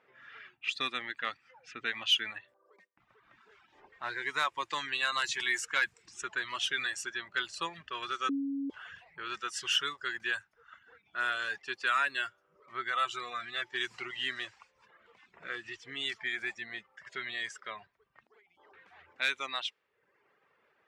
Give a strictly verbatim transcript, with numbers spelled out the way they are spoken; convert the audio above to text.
что там и как с этой машиной. А когда потом меня начали искать с этой машиной, с этим кольцом, то вот этот и вот этот сушилка, где э, тетя Аня выгораживала меня перед другими э, детьми, перед этими, кто меня искал. А это наш